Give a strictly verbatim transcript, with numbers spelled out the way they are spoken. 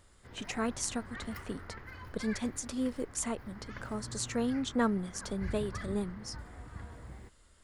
She tried to struggle to her feet, but intensity of excitement had caused a strange numbness to invade her limbs.